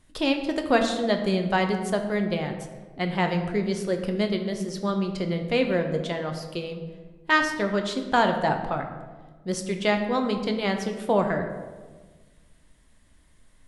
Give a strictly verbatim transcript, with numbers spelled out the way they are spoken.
came to the question of the invited supper and dance, and having previously committed Missus Wilmington in favor of the general scheme, asked her what she thought of that part. Mister Jack Wilmington answered for her.